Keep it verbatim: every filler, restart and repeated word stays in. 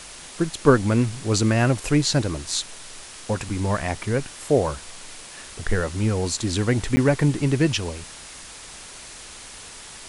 Fritz Bergmann was a man of three sentiments, or to be more accurate, four, the pair of mules deserving to be reckoned individually.